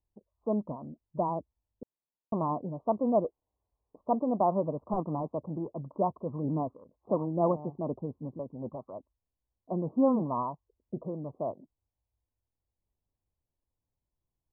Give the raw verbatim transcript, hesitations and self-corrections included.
symptom that you know something that something about her that is compromised that can be objectively measured, so we know if this medication is making a difference. And the hearing loss became the thing.